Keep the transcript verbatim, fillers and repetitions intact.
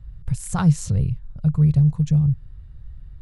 Precisely, agreed Uncle John.